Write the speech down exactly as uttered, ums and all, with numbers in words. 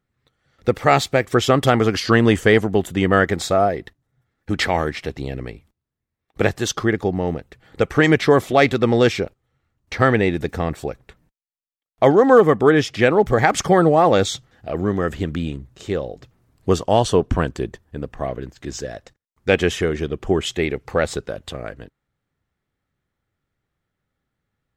The prospect for some time was extremely favorable to the American side, who charged at the enemy. But at this critical moment, the premature flight of the militia terminated the conflict. A rumor of a British general, perhaps Cornwallis, a rumor of him being killed, was also printed in the Providence Gazette. That just shows you the poor state of press at that time.